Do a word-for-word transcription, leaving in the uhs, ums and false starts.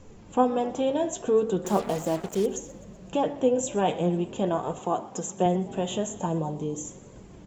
From maintenance crew to top executives, get things right and we cannot afford to spend precious time on this.